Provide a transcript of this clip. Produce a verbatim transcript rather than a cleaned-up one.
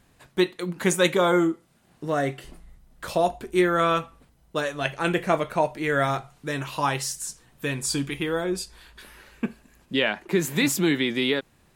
But because they go like cop era, like like undercover cop era, then heists, then superheroes. Yeah, because this movie, the uh,